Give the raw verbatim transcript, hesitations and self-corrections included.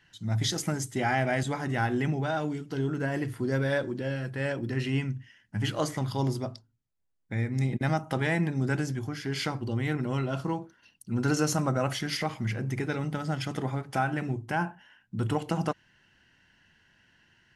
ما فيش اصلا استيعاب، عايز واحد يعلمه بقى ويفضل يقول له ده الف وده باء وده تاء وده جيم. ما فيش اصلا خالص بقى. فاهمني؟ انما الطبيعي ان المدرس بيخش يشرح بضمير من اوله لاخره. المدرس ده مثلا ما بيعرفش يشرح، مش قد كده. لو انت مثلا شاطر وحابب تتعلم وبتاع، بتروح تحضر